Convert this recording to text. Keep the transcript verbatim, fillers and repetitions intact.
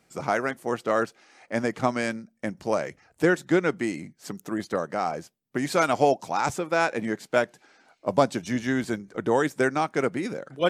It's a high-ranked four stars, and they come in and play. There's going to be some three-star guys, but you sign a whole class of that, and you expect a bunch of Jujus and Adoris, they're not going to be there. What